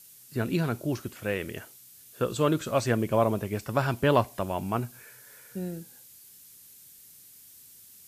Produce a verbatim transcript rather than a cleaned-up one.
Siinä on ihana kuusikymmentä freimiä. Se, se on yksi asia, mikä varmaan tekee sitä vähän pelattavamman. Mm.